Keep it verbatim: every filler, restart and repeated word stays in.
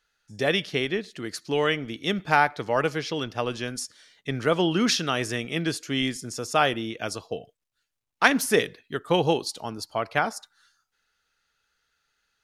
dedicated to exploring the impact of artificial intelligence in revolutionizing industries and society as a whole. I'm Sid, your co-host on this podcast.